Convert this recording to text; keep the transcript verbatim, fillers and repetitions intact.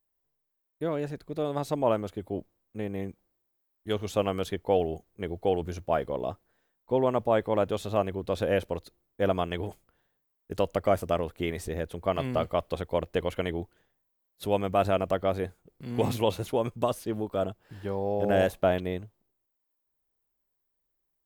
Joo, ja sitten kun toi on vähän samalla myöskin kuin, niin, niin joskus sanoin myöskin koulu, niin kuin koulu pysy paikoillaan. Koulu aina paikoilla, että jos sä saat niin tuossa e-sport-elämän, niin, kuin, niin totta kai sä tarvitset kiinni siihen, että sun kannattaa mm. katsoa se kortti, koska niin kuin, Suomen pääsee aina takaisin, mm. kun sulla on se Suomen passi mukana Joo. ja näin edespäin. Niin.